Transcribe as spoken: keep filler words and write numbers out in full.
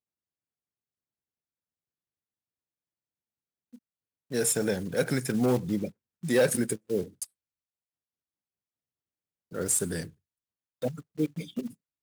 يا سلام، دي أكلة الموت دي بقى، دي أكلة الموت. يا سلام.